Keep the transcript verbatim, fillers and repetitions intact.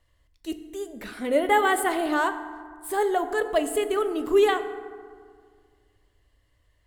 किती घाणेरडा वास आहे हा. चल लवकर पैसे देऊन निघूया.